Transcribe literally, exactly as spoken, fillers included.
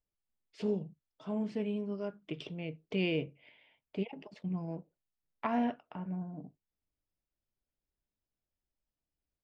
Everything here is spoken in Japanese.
そう、カウンセリングがあって決めて、で、やっぱその、あ、あの、